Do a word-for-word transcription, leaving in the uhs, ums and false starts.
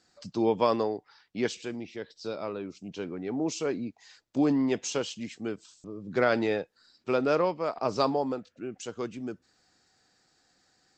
tytułowaną Jeszcze mi się chce, ale już niczego nie muszę i płynnie przeszliśmy w, w granie plenerowe, a za moment przechodzimy